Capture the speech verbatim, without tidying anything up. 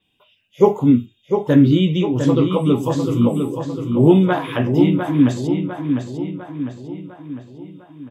حكم حكم تمهيدي وصدر قبل الفصل، وهم حالتين في المسجد.